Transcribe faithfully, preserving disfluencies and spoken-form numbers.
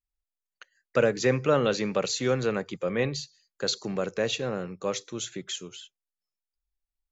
Per exemple en les inversions en equipaments que es converteixen en costos fixos.